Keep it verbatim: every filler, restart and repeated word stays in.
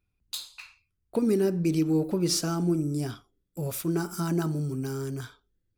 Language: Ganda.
kkumi na bbiri bw'okubisaamu nnya ofuna ana mu munaana.